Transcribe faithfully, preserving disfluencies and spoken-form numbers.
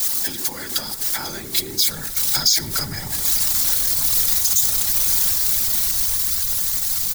El poeta Allen Ginsberg hace un cameo.